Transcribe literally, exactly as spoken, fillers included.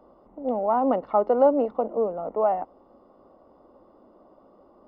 หนูว่าเหมือนเขาจะเริ่มมีคนอื่นแล้วด้วยอะ